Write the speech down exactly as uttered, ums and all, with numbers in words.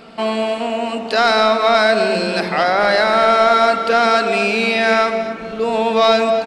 والحياة ليبلوكم